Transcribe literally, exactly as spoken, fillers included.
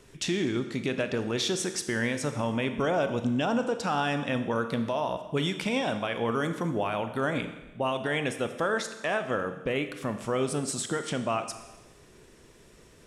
Two could get that delicious experience of homemade bread with none of the time and work involved. Well, you can by ordering from Wild Grain. Wild Grain is the first ever bake from frozen subscription box